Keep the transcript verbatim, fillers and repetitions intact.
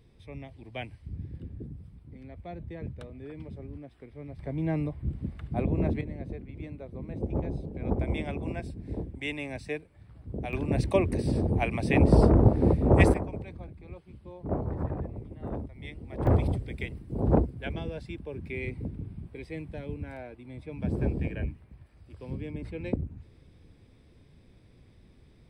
zona urbana. En la parte alta, donde vemos algunas personas caminando, algunas vienen a ser viviendas domésticas, pero también algunas vienen a ser algunas colcas, almacenes. Este complejo arqueológico es el denominado también Machu Picchu pequeño, llamado así porque presenta una dimensión bastante grande. Y como bien mencioné,